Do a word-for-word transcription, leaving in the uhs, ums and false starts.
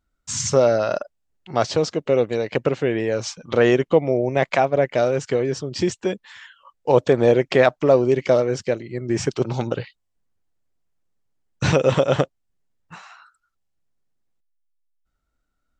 Sa- Machosco, pero mira, ¿qué preferirías? ¿Reír como una cabra cada vez que oyes un chiste o tener que aplaudir cada vez que alguien dice tu nombre?